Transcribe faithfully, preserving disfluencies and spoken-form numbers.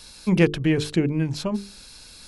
get to be a student in some.